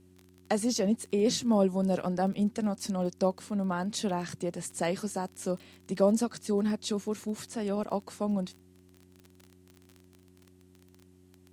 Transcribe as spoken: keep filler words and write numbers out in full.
Es ist ja nicht das erste Mal, wo er an dem Internationalen Tag der Menschenrechte das Zeichen setzt. Die ganze Aktion hat schon vor fünfzehn Jahren angefangen und